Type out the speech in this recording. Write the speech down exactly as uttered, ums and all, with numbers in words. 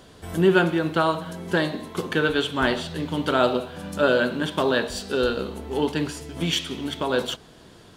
A nível ambiental, tem cada vez mais encontrado uh, nas paletes, uh, ou tem-se visto nas paletes,